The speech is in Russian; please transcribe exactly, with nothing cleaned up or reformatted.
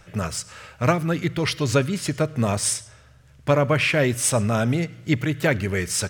от нас, равно и то, что зависит от нас, порабощается нами и притягивается